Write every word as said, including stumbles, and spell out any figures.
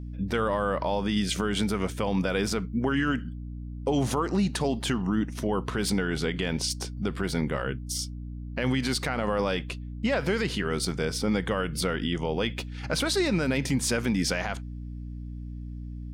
there are all these versions of a film that is a where you're overtly told to root for prisoners against the prison guards. And we just kind of are like, yeah, they're the heroes of this and the guards are evil. Like, especially in the nineteen seventies, I have